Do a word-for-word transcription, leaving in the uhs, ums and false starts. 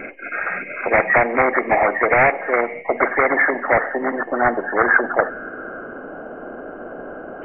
و چند موج مهاجرت خب بسیارشون فارسی نمی‌کنن، بسیارشون فارسی